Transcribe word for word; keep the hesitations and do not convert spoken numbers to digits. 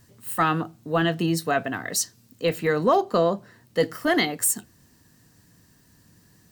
from one of these webinars. If you're local, the clinics